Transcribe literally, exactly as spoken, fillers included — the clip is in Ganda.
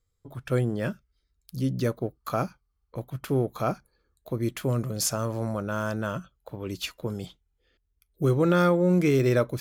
okutonnya gijja kukka okutuuka ku bitundu nsanvu munaana ku buli kikumi. We bunaawungeerera ku